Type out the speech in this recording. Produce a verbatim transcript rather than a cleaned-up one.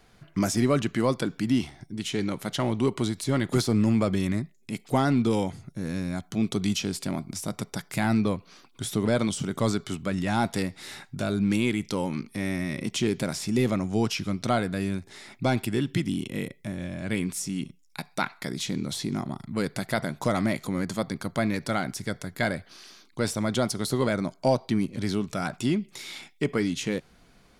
Ma si rivolge più volte al P D dicendo facciamo due opposizioni, questo non va bene, e quando eh, appunto dice stiamo, state attaccando questo governo sulle cose più sbagliate, dal merito eh, eccetera, si levano voci contrarie dai banchi del P D e eh, Renzi attacca dicendo sì no ma voi attaccate ancora me come avete fatto in campagna elettorale anziché attaccare questa maggioranza, questo governo, ottimi risultati, e poi dice